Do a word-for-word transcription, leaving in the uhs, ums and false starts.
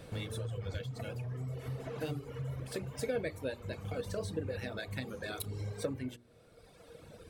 leave sort of organisations go through. Um, so, so going back to that, that post, tell us a bit about how that came about. Some things.